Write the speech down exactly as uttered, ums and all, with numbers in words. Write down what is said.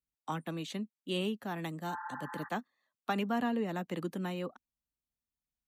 automation, AI కారణంగా అభద్రత, పనిభారాలు ఎలా పెరుగుతున్నాయో